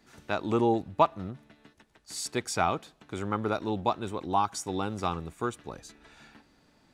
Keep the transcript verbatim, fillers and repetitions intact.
that little button sticks out, because remember that little button is what locks the lens on in the first place.